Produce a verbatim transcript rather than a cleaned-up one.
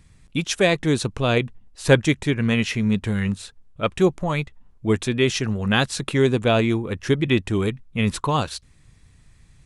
Each factor is applied subject to diminishing returns up to a point where its addition will not secure the value attributed to it in its cost.